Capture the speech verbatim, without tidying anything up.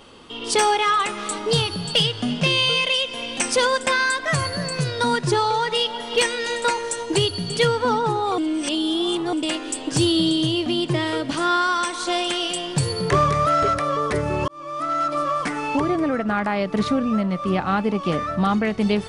ചോദിക്കുന്നു വിറ്റുവോ നീ ജീവിത ഭാഷയെ. പൂരങ്ങളുടെ നാടായ തൃശൂരിൽ നിന്നെത്തിയ ആതിരയ്ക്ക് മാമ്പഴത്തിന്റെ